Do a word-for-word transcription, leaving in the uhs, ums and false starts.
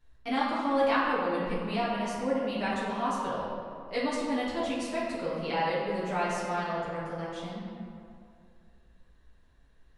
An alcoholic apple woman picked me up and escorted me back to the hospital. It must have been a touching spectacle, he added, with a dry smile at the recollection.